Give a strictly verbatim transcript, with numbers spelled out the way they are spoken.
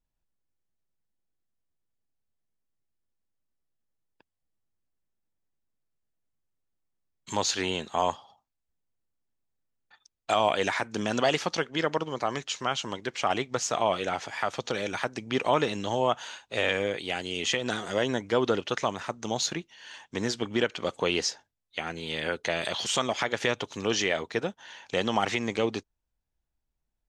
مصريين، اه. اه، الى حد ما انا بقى لي فتره كبيره برضو ما اتعاملتش معاه عشان ما اكدبش عليك، بس اه الى ف- فتره الى حد كبير، اه لان هو آه يعني شئنا ام ابينا الجوده اللي بتطلع من حد مصري بنسبه كبيره بتبقى كويسه. يعني آه، ك- خصوصا لو حاجه فيها تكنولوجيا او كده، لانهم عارفين ان جوده